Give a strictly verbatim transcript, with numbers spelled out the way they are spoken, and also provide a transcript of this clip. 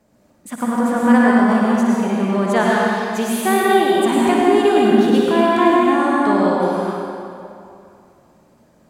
坂本さんからも伺いましたけれども、じゃあ実際に在宅医療に切り替えたいなと